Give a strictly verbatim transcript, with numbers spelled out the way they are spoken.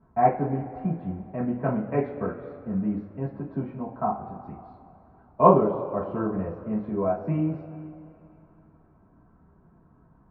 actively teaching and becoming experts in these institutional competencies. Others are serving as N C O I Cs,